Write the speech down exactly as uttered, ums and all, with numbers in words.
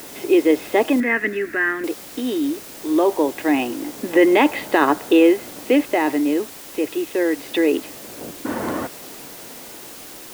is a Second Avenue bound E local train. The next stop is Fifth Avenue, fifty-third Street.